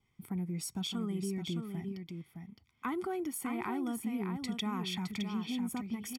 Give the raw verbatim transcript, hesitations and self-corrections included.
in front of your special lady or dude friend. I'm going to say I love you to Josh after he hangs up next